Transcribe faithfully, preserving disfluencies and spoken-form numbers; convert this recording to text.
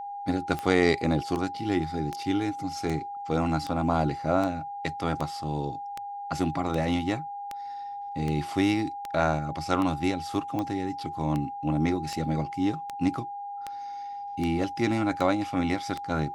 Mira, este fue en el sur de Chile, yo soy de Chile, entonces fue en una zona más alejada. Esto me pasó hace un par de años ya. Eh, y fui a pasar unos días al sur, como te había dicho, con un amigo que se llama igual que yo, Nico. Y él tiene una cabaña familiar cerca de